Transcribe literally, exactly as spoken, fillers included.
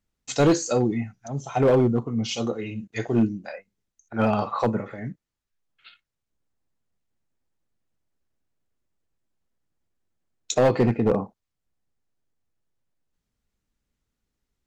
مفترس قوي، يعني حلو قوي، بياكل من الشجر، يعني بياكل حاجه خضرا، فاهم؟ اه كده كده اه.